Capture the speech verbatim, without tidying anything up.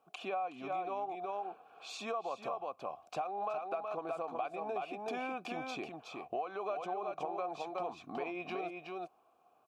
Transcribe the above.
키아 유기농, 유기농 씨어버터, 씨어버터. 장맛닷컴에서 맛있는 히트 김치. 김치 원료가 좋은 건강식품 메이준